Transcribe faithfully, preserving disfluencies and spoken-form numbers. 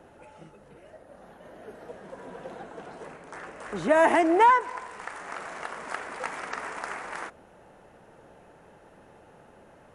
جهنم.